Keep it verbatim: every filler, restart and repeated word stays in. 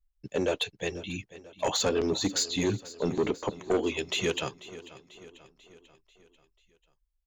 änderte Bandy auch seinen Musikstil und wurde pop-orientierter.